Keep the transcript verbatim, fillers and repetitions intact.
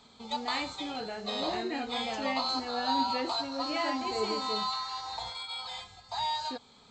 Nice no that I mean yeah. Dress never